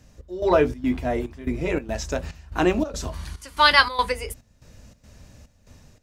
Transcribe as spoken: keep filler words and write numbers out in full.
all over the U K, including here in Leicester and in Worksop. To find out more, visit